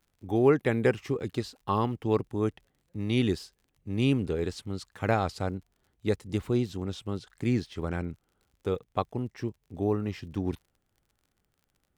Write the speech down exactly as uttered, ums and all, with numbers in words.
گول tender چھُ أکِس، عام طور پٲٹھۍ نیلِس نیم دٲئرس منٛز کھڑا آسان یتھ دفٲعی زونس منٛز کریز چھِ وَنان، تہٕ پکُن چھُ گول نِش دوٗر۔